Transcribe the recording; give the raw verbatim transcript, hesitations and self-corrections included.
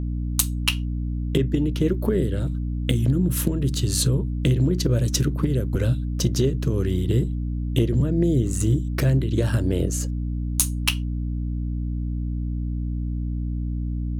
Ebinika erikwera eine omufundikizo erimu ekibara kirikwiragura kigyetoreire, erimu amaizi kandi eri aha meeza.